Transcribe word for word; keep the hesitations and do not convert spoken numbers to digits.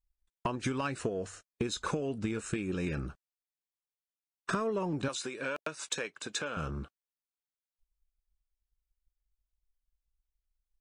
on July fourth, is called the aphelion. How long does the Earth take to turn?